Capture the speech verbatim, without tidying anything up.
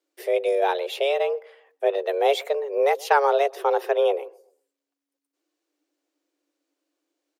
individualisering worden de minsken net samar lid fan in feriening.